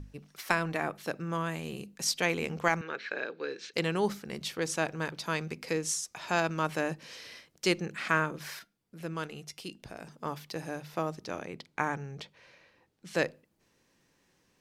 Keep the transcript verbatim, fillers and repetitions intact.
found out that my Australian grandmother was in an orphanage for a certain amount of time because her mother didn't have the money to keep her after her father died, and that